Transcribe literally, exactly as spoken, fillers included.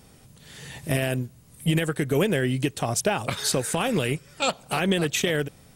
And you never could go in there, you get tossed out. So finally, I'm in a chair that